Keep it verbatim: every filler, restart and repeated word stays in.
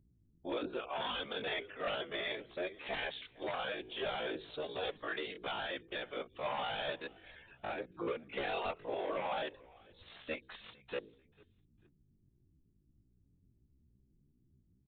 was I'm a Necromancer, Cash Flow Joe, Celebrity Babe, Never Fired, a good gallop, alright, sixty.